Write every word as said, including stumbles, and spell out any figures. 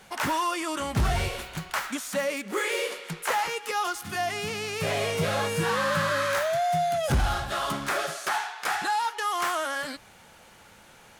Pull, you don't wait, you say breathe, take your space. Take your time. Love don't push up. Love don't.